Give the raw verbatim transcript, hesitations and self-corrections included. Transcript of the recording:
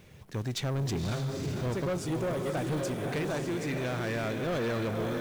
有啲 challenging 啦。即係嗰陣時都係幾大挑戰嘅。幾大挑戰㗎，係啊，因為又又冇